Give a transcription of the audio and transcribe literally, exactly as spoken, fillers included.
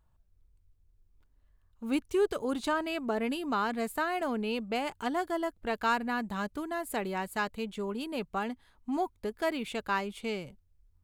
વિદ્યુત ઊર્જાને બરણીમાં રસાયણોને બે અલગ અલગ પ્રકારના ધાતુના સળિયા સાથે જોડીને પણ મુક્ત કરી શકાય છે.